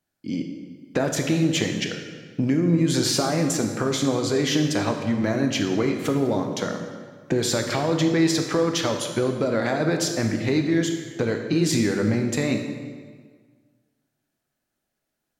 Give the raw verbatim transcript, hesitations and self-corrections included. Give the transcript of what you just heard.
That's a game changer. Noom uses science and personalization to help you manage your weight for the long term. Their psychology-based approach helps build better habits and behaviors that are easier to maintain.